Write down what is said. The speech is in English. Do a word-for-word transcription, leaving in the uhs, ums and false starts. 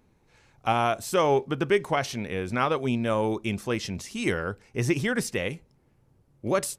Uh, so, but the big question is, now that we know inflation's here, is it here to stay? What's